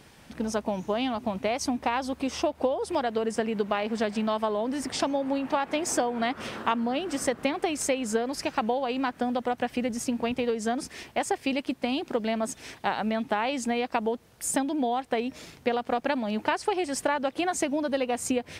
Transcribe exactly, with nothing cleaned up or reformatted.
que nos acompanham, acontece um caso que chocou os moradores ali do bairro Jardim Nova Londres e que chamou muito a atenção, né? A mãe de setenta e seis anos que acabou aí matando a própria filha de cinquenta e dois anos, essa filha que tem problemas ah, mentais, né? E acabou sendo morta aí pela própria mãe. O caso foi registrado aqui na segunda delegacia